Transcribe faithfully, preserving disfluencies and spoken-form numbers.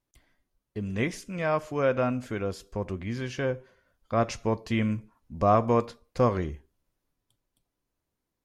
Im nächsten Jahr fuhr er dann für das portugiesische Radsportteam Barbot Torrie.